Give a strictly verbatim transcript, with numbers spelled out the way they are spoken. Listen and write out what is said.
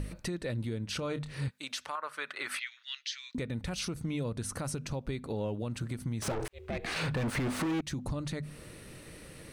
and you enjoyed each part of it. If you want to get in touch with me or discuss a topic or want to give me some feedback, then feel free to contact